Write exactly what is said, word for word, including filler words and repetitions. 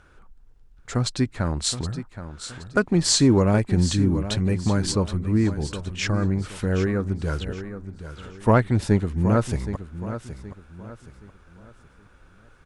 Trusty counselor, let me see what I can do to make myself agreeable to the charming fairy of the desert, for I can think of nothing.